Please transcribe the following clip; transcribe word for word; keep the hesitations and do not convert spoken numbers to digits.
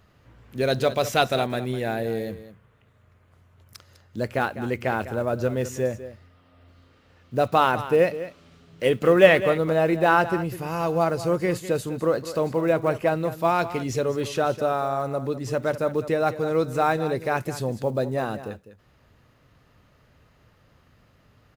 Gli era già passata la mania e le ca delle carte, le aveva già messe da parte. E il problema è quando me le ha ridate mi fa, ah, guarda, solo che è successo un pro c'è stato un problema qualche anno fa che gli si è rovesciata, una gli si è aperta una bottiglia d'acqua nello zaino e le carte sono un po' bagnate.